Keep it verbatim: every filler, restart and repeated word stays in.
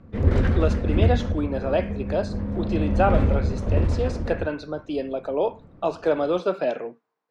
Les primeres cuines elèctriques utilitzaven resistències que transmetien la calor als cremadors de ferro.